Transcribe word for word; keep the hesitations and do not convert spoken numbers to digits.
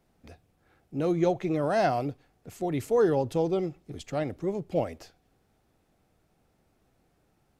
No yoking around, the forty-four-year-old told them he was trying to prove a point.